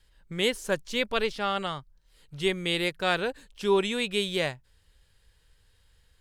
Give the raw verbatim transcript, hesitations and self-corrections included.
में सच्चैं परेशान आं जे मेरे घर चोरी होई गेई ऐ।